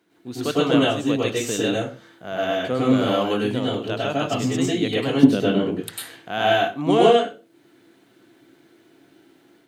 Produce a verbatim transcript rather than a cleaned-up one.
Ou c'est pas ton ordi va être excellent, euh, comme euh, on l'a vu dans d'autres affaires, parce que il y a quand même du talent. Euh, moi,